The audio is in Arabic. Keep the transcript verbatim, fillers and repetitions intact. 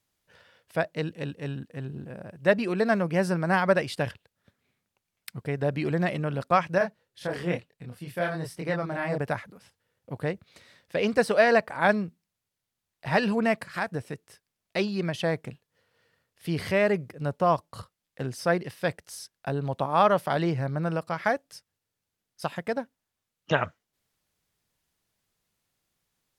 فال ال ال ال ده بيقول لنا انه جهاز المناعه بدا يشتغل. اوكي، ده بيقول لنا انه اللقاح ده شغال، انه في فعلا استجابه مناعيه بتحدث. اوكي، فانت سؤالك عن هل هناك حدثت اي مشاكل في خارج نطاق السايد افكتس المتعارف عليها من اللقاحات، صح كده؟ نعم.